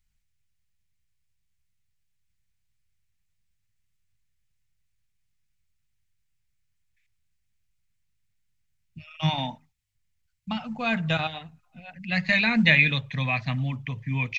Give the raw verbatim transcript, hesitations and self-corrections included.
No, ma guarda, eh, la Thailandia io l'ho trovata molto più